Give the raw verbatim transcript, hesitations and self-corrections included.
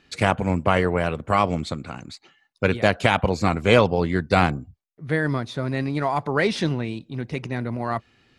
capital and buy your way out of the problem sometimes. But if yeah. that capital is not available, you're done. Very much so. And then, you know, operationally, you know, take it down to more op-